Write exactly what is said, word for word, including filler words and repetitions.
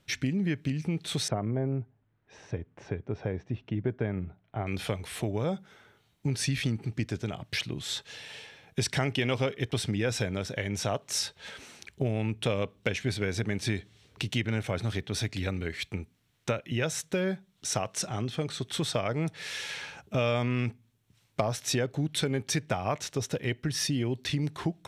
Spielen wir bilden zusammen Sätze. Das heißt, ich gebe den Anfang vor und Sie finden bitte den Abschluss. Es kann gerne auch etwas mehr sein als ein Satz. Und äh, beispielsweise, wenn Sie gegebenenfalls noch etwas erklären möchten. Der erste Satzanfang sozusagen ähm, passt sehr gut zu einem Zitat, das der Apple-C E O Tim Cook